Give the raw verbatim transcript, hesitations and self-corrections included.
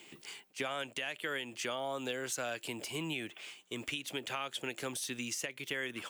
John Decker and John, there's uh, continued impeachment talks when it comes to the Secretary of the